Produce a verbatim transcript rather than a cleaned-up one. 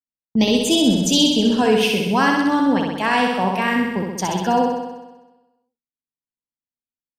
你知唔知點去荃灣安榮街嗰間缽仔糕